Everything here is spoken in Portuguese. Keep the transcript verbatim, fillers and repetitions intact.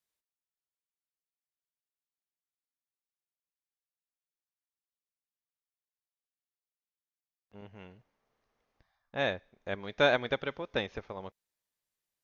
Uhum. É, é muita, é muita prepotência falar uma